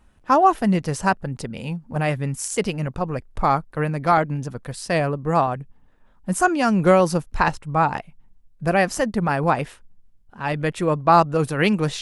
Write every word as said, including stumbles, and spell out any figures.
How often it has happened to me, when I have been sitting in a public park or in the gardens of a castle abroad, and some young girls have passed by, that I have said to my wife, "I bet you a bob those are English